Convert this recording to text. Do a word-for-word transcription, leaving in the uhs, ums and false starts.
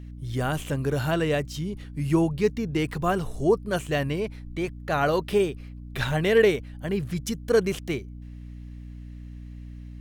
या संग्रहालयाची योग्य ती देखभाल होत नसल्याने ते काळोखे, घाणेरडे आणि विचित्र दिसते.